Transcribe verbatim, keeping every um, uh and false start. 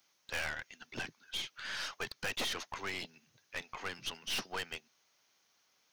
there in the blackness, with patches of green and crimson swimming